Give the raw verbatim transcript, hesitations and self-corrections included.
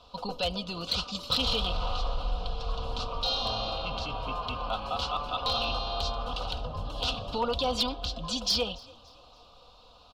en compagnie de votre équipe préférée. Pour l'occasion, D J.